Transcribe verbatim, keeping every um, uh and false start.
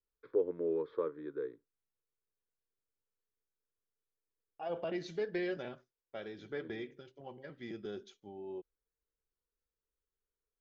formou a sua vida aí? Ah, eu parei de beber, né? Parei de beber, que transformou a minha vida. Tipo,